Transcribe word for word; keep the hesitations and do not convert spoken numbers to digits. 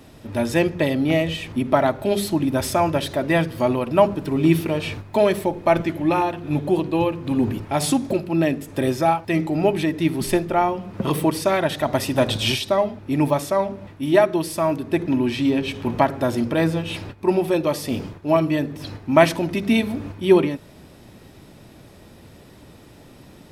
desempenhos e para a consolidação das cadeias de valor não petrolíferas, com enfoque particular no corredor do Lubito. A subcomponente três A tem como objetivo central reforçar as capacidades de gestão, inovação e adoção de tecnologias por parte das empresas, promovendo assim um ambiente mais competitivo e orientado.